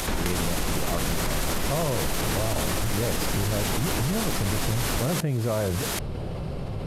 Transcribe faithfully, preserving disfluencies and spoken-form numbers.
Oh, wow. Yes, we have, we have a condition. One of the things I've